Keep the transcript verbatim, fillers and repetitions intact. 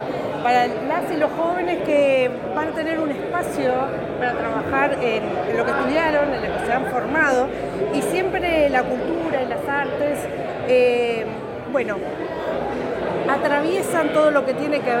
Para las y los jóvenes que van a tener un espacio para trabajar en, en lo que estudiaron, en lo que se han formado, y siempre la cultura y las artes, eh, bueno, atraviesan todo lo que tiene que ver